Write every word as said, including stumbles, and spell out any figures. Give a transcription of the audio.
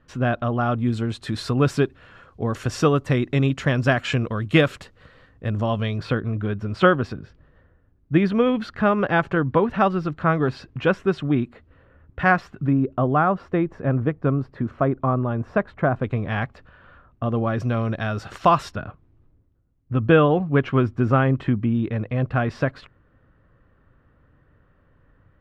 that allowed users to solicit or facilitate any transaction or gift involving certain goods and services. These moves come after both houses of Congress just this week passed the Allow States and Victims to Fight Online Sex Trafficking Act, otherwise known as FOSTA. The bill, which was designed to be an anti-sex